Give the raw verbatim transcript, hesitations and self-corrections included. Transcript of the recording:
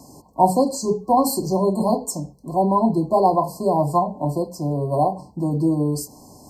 En fait, je pense, je regrette vraiment de pas l'avoir fait avant, en fait, euh, voilà, de, de